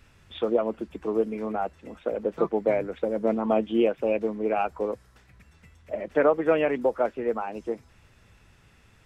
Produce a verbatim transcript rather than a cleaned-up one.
risolviamo tutti i problemi in un attimo, sarebbe troppo bello, sarebbe una magia, sarebbe un miracolo, eh, però bisogna rimboccarsi le maniche.